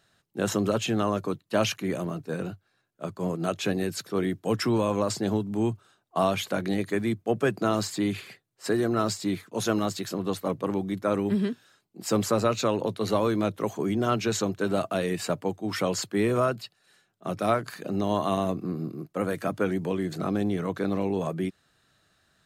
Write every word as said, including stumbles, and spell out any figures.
Ja som začínal ako ťažký amatér, ako nadšenec, ktorý počúva vlastne hudbu a až tak niekedy po pätnástich, sedemnástich, osemnástich som dostal prvú gitaru. Mm-hmm. Som sa začal o to zaujímať trochu ináč, že som teda aj sa pokúšal spievať a tak. No a prvé kapely boli v znamení rock'n'rollu a beat.